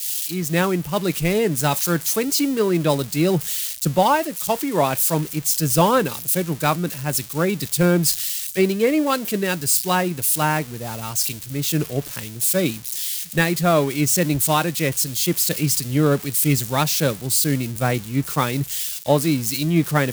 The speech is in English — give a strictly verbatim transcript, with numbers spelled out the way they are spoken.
is now in public hands after a twenty million dollars deal to buy the copyright from its designer. The federal government has agreed to terms, meaning anyone can now display the flag without asking permission or paying a fee. NATO is sending fighter jets and ships to Eastern Europe with fears Russia will soon invade Ukraine. Aussies in Ukraine are